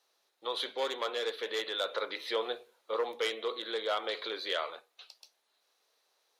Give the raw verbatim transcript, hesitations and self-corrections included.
Non si può rimanere fedeli alla tradizione rompendo il legame ecclesiale.